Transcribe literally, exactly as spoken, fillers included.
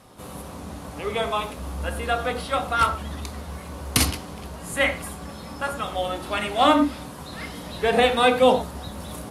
Here we go, Mike. Let's see that big shot, pal. Six. That's not more than twenty-one. Good hit, Michael.